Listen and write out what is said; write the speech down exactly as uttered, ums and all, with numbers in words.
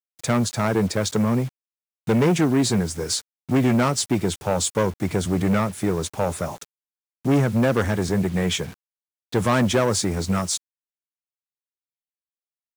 tongues tied in testimony? The major reason is this: we do not speak as Paul spoke because we do not feel as Paul felt. We have never had his indignation. Divine jealousy has not